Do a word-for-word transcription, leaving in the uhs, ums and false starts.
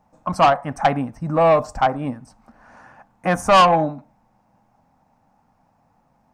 I'm sorry, in tight ends. He loves tight ends. And so